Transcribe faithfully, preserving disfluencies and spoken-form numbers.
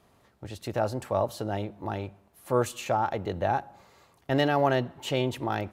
which is two thousand twelve. So now my first shot, I did that. And then I want to change my